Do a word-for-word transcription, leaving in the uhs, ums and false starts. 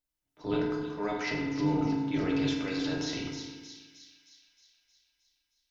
Political corruption boomed during his presidency.